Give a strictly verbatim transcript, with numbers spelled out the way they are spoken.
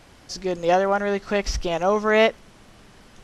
Let's get in the other one really quick, scan over it.